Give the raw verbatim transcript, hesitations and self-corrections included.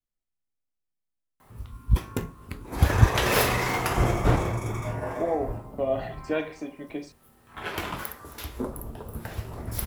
Wow, bah, je dirais que c'est une question.